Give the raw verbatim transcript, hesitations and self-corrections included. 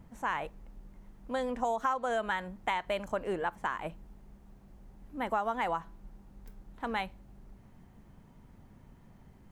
สายมึงโทรเข้าเบอร์มันแต่เป็นคนอื่นรับสายหมายความว่าไงวะทำไม